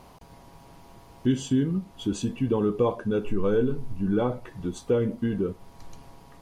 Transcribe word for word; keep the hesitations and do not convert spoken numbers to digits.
Husum se situe dans le parc naturel du lac de Steinhude.